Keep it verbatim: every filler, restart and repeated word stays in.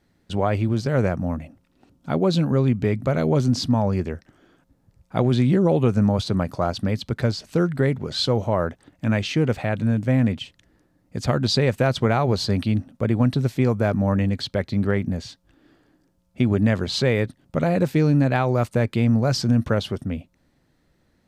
why he was there that morning. I wasn't really big, but I wasn't small either. I was a year older than most of my classmates because third grade was so hard, and I should have had an advantage. It's hard to say if that's what Al was thinking, but he went to the field that morning expecting greatness. He would never say it, but I had a feeling that Al left that game less than impressed with me.